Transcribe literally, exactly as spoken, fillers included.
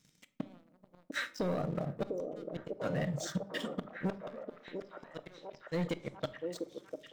そうなんだ。そうなんだね。見てみようか。